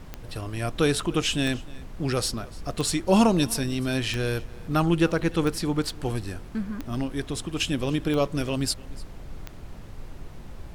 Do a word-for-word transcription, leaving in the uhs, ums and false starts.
A to je skutočne úžasné. A to si ohromne ceníme, že nám ľudia takéto veci vôbec povedia. Uh-huh. Áno, je to skutočne veľmi privátne, veľmi